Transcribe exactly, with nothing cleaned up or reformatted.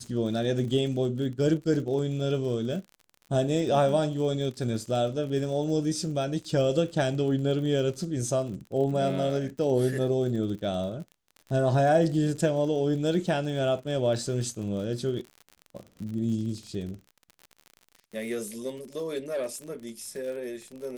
gibi oynar ya da Game Boy, böyle garip garip oyunları böyle. Hani hayvan gibi oynuyor teneffüslerde. Benim olmadığı için ben de kağıda kendi oyunlarımı yaratıp insan olmayanlarla birlikte oyunları oynuyorduk abi. Hani hayal gücü temalı oyunları kendim yaratmaya başlamıştım böyle. Çok ilginç bir şeydi. Yani yazılımlı oyunlar aslında bilgisayara erişimden